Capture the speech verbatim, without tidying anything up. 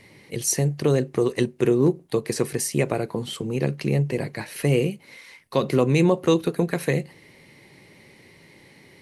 El centro del produ- el producto que se ofrecía para consumir al cliente era café, con los mismos productos que un café,